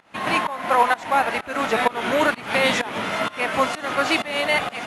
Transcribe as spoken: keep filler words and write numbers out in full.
contro una squadra di Perugia con un muro difesa che funziona così bene, e